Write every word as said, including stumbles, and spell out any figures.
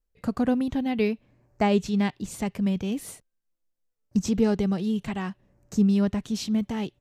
試みとなる大事な一作目です。一秒でもいいから君を抱きしめたい。